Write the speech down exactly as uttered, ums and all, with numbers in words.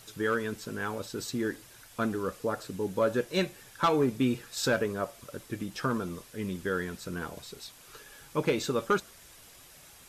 variance analysis here under a flexible budget, and how we'd be setting up uh, to determine any variance analysis. Okay, so the first